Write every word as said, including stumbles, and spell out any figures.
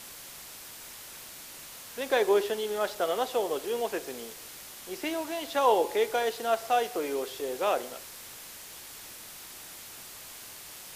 前回ご一緒に見ましたなな章のじゅうご節に偽預言者を警戒しなさいという教えがあります。